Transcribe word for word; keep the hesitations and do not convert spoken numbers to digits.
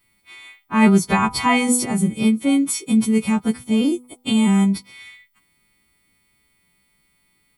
I was baptized as an infant into the Catholic faith, and